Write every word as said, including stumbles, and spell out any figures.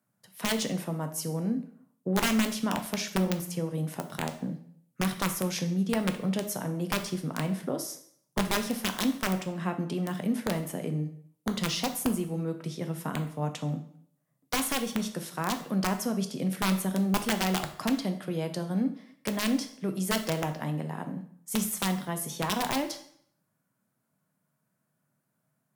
Falschinformationen oder manchmal auch Verschwörungstheorien verbreiten? Macht das Social Media mitunter zu einem negativen Einfluss? Und welche Verantwortung haben demnach InfluencerInnen? Unterschätzen sie womöglich ihre Verantwortung? Das habe ich mich gefragt und dazu habe ich die Influencerin, mittlerweile auch Content-Creatorin, genannt Luisa Dellert eingeladen. Sie ist zweiunddreißig Jahre alt